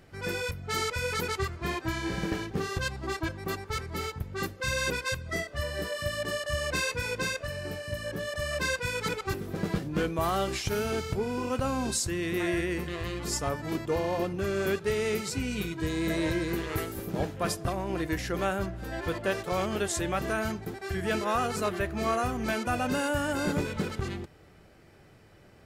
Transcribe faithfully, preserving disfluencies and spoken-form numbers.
Une marche pour danser, ça vous donne des idées. On passe dans les vieux chemins, peut-être un de ces matins, tu viendras avec moi la main dans la main.